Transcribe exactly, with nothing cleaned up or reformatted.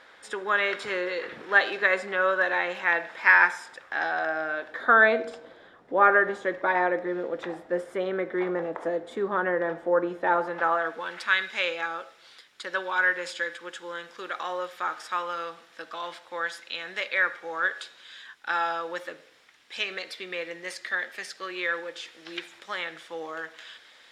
Just wanted to let you guys know that I had passed a current water district buyout agreement, which is the same agreement. It's a two hundred forty thousand dollar one-time payout to the water district, which will include all of Fox Hollow, the golf course, and the airport, uh, with a payment to be made in this current fiscal year, which we've planned for.